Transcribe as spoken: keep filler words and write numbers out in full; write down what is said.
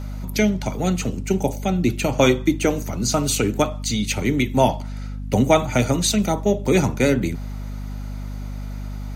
將台灣從中國分裂出去，必將粉身碎骨，自取滅亡。董軍係響新加坡舉行嘅聯